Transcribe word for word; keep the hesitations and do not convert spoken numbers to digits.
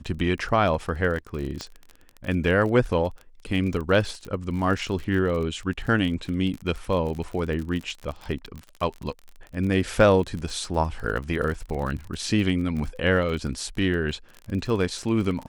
to be a trial for Heracles, and therewithal came the rest of the martial heroes returning to meet the foe before they reached the height of outlook. And they fell to the slaughter of the earthborn, receiving them with arrows and spears, until they slew them